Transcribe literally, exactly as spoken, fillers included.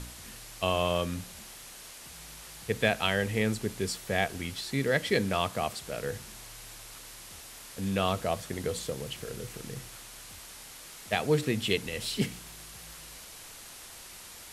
Um, hit that Iron Hands with this Fat Leech Seed, or actually a knockoff's better. A knockoff's gonna go so much further for me. That was legitness.